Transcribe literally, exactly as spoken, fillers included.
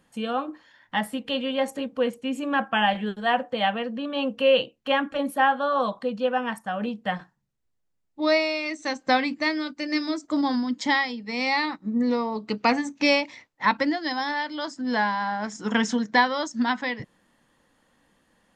Así que yo ya estoy puestísima para ayudarte. A ver, dime en qué, qué han pensado o qué llevan hasta ahorita. Pues hasta ahorita no tenemos como mucha idea. Lo que pasa es que apenas me van a dar los, los resultados. Mafer